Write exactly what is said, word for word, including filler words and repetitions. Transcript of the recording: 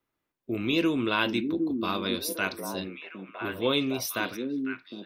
V miru mladi pokopavajo starce, v vojni starci.